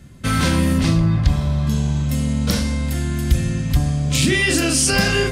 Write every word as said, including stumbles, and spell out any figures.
Jesus said